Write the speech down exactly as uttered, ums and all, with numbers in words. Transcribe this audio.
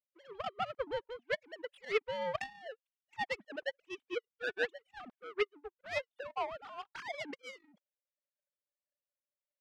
This is Rick and the Cherry Bowl. Having some of the tastiest burgers and ham for a reasonable price, so all in all, I am in.